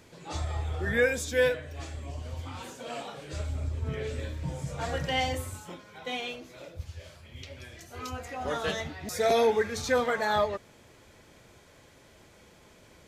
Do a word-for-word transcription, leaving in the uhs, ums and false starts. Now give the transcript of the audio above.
We're doing a strip. I'm with this thing. Oh, what's going on? So we're just chilling right now.